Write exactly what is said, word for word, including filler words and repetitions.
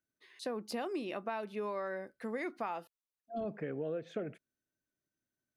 So tell me about your career path. Okay, well, it started